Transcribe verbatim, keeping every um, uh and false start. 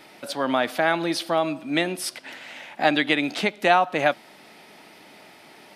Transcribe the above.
That's where my family's from, Minsk, and they're getting kicked out. They have